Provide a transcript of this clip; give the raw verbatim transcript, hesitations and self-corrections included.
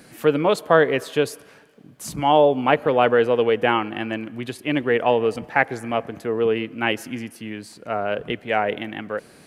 For the most part, it's just small micro libraries all the way down, and then we just integrate all of those and package them up into a really nice, easy-to-use uh, A P I in Ember.